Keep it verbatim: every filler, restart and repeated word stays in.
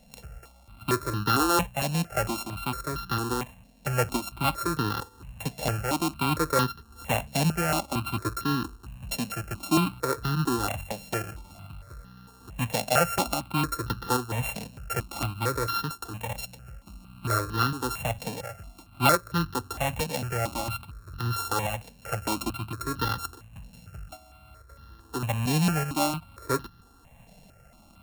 Secondary antibody resistance model and the discovery to convert the database from embryo into the tree, into the tree or embryo software. You can also update the deploy version to convert the system data. Now run the software. Right-click the target embryo disk and select Convert to Duplicate Disk. In the main window, click